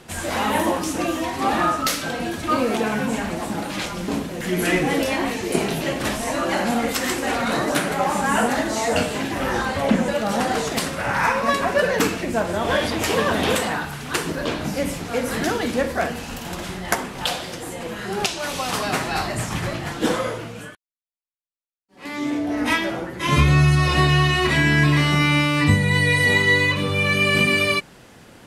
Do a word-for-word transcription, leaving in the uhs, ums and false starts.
You made it. It's, it's really different.